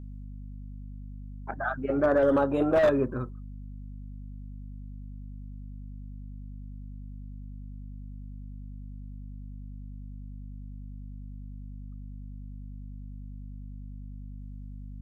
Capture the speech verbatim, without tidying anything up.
Ada agenda dalam agenda gitu.